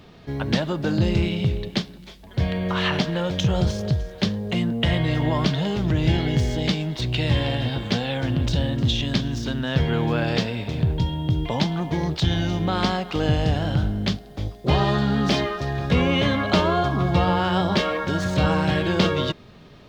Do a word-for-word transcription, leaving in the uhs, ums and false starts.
I never believed, I had no trust in anyone who really seemed to care. Their intentions in every way, vulnerable to my glare.